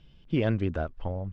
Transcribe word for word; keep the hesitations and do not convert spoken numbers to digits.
He envied that poem.